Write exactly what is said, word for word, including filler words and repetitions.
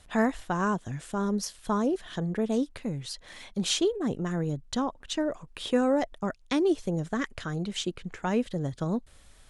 Her father farms five hundred acres, and she might marry a doctor or curate or anything of that kind if she contrived a little.